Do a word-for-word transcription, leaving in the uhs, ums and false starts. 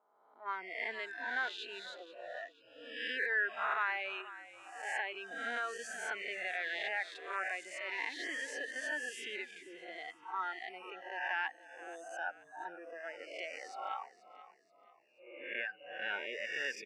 Um, and then not changed a little bit. Either by deciding, no, this is something that I reject, or by deciding, actually, this, this has a seed of truth in it. Um, and I think that that holds up under the light of day as well. Yeah, yeah, I think that's